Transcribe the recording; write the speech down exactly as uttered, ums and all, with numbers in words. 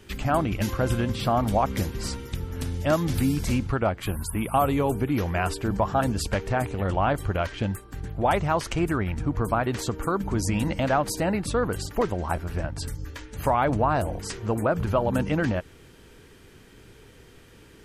County and President Sean Watkins. M V T Productions, the audio-video master behind the spectacular live production. White House Catering, who provided superb cuisine and outstanding service for the live event. Fry Wiles, the web development internet